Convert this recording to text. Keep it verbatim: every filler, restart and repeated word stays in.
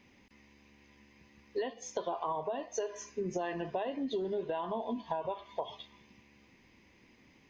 Letztere Arbeit setzten seine beiden Söhne Werner und Herbert fort.